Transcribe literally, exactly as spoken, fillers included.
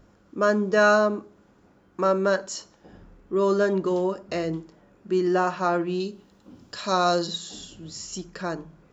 Mardan Mamat, Roland Goh and Bilahari Kausikan.